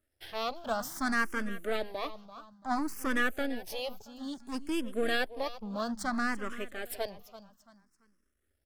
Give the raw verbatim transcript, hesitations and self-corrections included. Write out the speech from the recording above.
हम र सनातन ब्रह्म औ सनातन जीव यी एकै गुणात्मक मञ्चमा रहेका छन्।